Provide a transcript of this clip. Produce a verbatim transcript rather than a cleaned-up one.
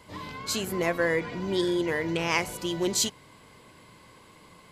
She's never mean or nasty. When she